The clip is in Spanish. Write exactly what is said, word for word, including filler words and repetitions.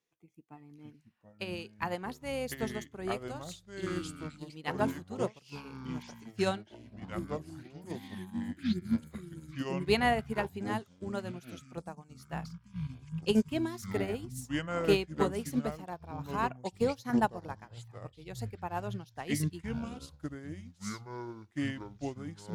participar en él. Eh, además de estos dos Eh, proyectos además de y, estos y dos mirando al futuro, porque proyectos nuestra y ficción, mirando al futuro, porque nuestra como ficción, viene a decir al final uno de nuestros protagonistas, ¿en qué más como creéis viene a que decir al podéis final empezar a uno de trabajar o qué nuestros os anda por la cabeza? Porque protagonistas, yo sé que parados no estáis ¿en y qué más creéis que podéis